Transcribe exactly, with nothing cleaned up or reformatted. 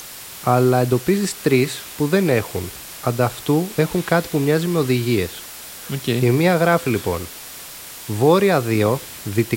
αλλά εντοπίζεις τρεις που δεν έχουν. Ανταυτού έχουν κάτι που μοιάζει με οδηγίες. Okay. Η μία γράφει λοιπόν: Βόρεια δύο, Δυτικά